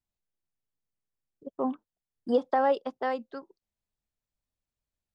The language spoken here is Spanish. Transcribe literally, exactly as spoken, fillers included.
po. Y estaba ahí, estaba ahí tú.